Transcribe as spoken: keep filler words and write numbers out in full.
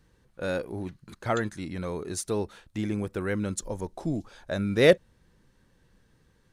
uh, who currently, you know, is still dealing with the remnants of a coup. And that